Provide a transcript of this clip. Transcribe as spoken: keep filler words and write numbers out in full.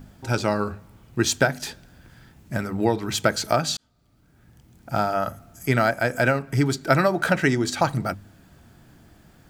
has our respect, and the world respects us. Uh, you know, I, I don't. He was. I don't know what country he was talking about.